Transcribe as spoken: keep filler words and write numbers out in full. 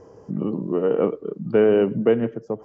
the benefits of